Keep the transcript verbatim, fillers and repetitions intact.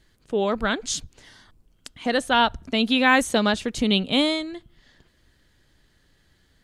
for brunch. Hit us up. Thank you guys so much for tuning in.